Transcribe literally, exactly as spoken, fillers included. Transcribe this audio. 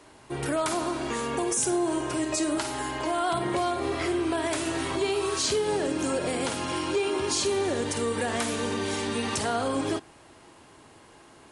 เพราะต้องสู้เพื่อจุดความหวังขึ้นใหม่ยิ่งเชื่อตัวเองยิ่งเชื่อเท่าไรยิ่งเท่ากับ